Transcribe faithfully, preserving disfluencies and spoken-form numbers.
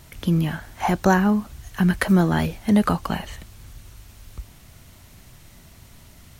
ginio heblaw am y cymylau yn y gogledd.